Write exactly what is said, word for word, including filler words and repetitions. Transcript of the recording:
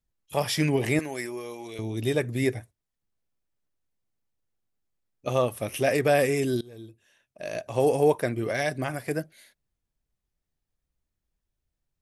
خاشين وغين و- و- وليله كبيره. اه، فتلاقي بقى ايه ال... ال- آه، هو هو كان بيبقى قاعد معانا كده.